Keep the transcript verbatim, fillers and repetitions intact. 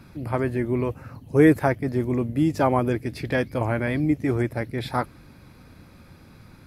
ভাবে যেগুলো হয়ে থাকে, যেগুলো বীজ আমাদেরকে ছিটাইতে হয় না, এমনিতে হয়ে থাকে, শাক